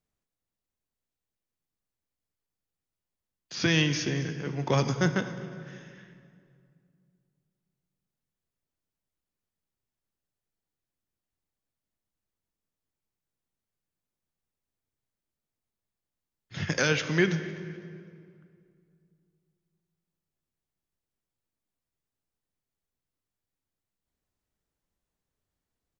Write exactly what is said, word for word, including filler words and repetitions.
Sim, sim, eu concordo. Era de comida?